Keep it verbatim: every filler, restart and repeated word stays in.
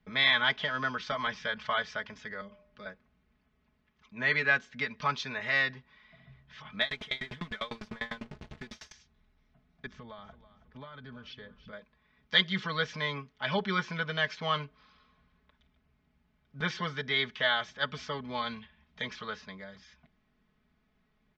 Man, I can't remember something I said five seconds ago, but maybe that's getting punched in the head, medicated, who knows, man. It's, it's a lot, a lot of different shit, but thank you for listening. I hope you listen to the next one. This was the Dave Cast, episode one. Thanks for listening, guys.